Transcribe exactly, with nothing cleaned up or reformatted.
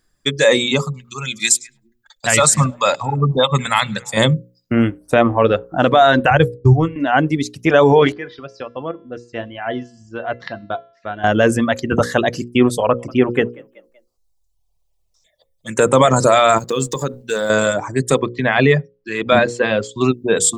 بيبدا ياخد من الدهون اللي في جسمك، بس ايوه اصلا بقى هو بيبدا ياخد من عندك، فاهم؟ امم فاهم الحوار ده. انا بقى انت عارف الدهون عندي مش كتير قوي، هو الكرش بس يعتبر، بس يعني عايز اتخن بقى، فانا لازم اكيد ادخل اكل كتير وسعرات كتير وكده. انت طبعا هت- هتعوز تاخد آه، حاجات فيها بروتين عاليه، زي بقى س- صدور